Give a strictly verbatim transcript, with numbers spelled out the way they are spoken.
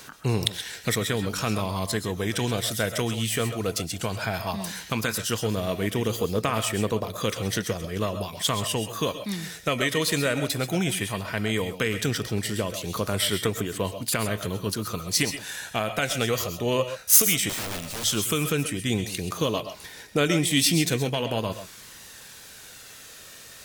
嗯，那首先我们看到哈，这个维州呢是在周一宣布了紧急状态哈。嗯、那么在此之后呢，维州的很多大学呢都把课程是转为了网上授课。嗯，那维州现在目前的公立学校呢还没有被正式通知要停课，但是政府也说将来可能会有这个可能性啊、呃。但是呢，有很多私立学校呢已经是纷纷决定停课了。那另据悉尼晨风报的报道。